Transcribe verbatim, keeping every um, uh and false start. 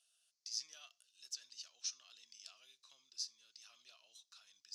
Die sind ja letztendlich auch schon alle in die Jahre gekommen. Das sind ja, die haben ja auch keinen